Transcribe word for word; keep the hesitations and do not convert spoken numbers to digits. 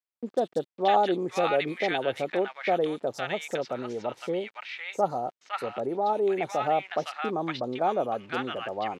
चत्वारिंशदधिकनवशतोत्तरैकसहस्रतमे वर्षे सः स्वपरिवारेण सह पश्चिमं बङ्गालराज्यं गतवान्।